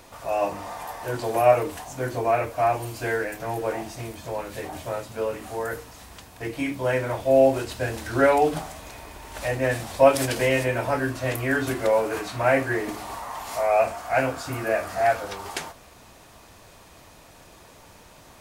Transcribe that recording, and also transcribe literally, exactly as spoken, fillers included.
Um, there's a lot of there's a lot of problems there, and nobody seems to want to take responsibility for it. They keep blaming a hole that's been drilled and then plugged and abandoned one hundred ten years ago that it's migrating. Uh, I don't see that happening.